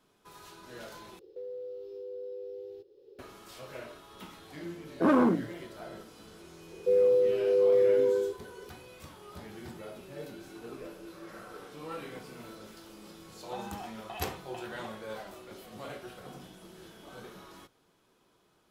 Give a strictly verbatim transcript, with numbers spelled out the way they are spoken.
I got you. Okay. Dude, you're gonna get tired. You know? Yeah, all you gotta do is just, all you gotta do is grab the pen and just let it go. So what are you gonna do? Solve, you know, hold your ground like that. That's from my perspective.